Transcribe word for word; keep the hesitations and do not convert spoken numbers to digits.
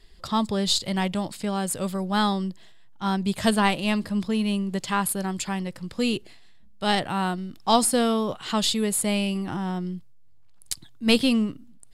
accomplished, and I don't feel as overwhelmed um, because I am completing the task that I'm trying to complete. But um, also how she was saying, um, making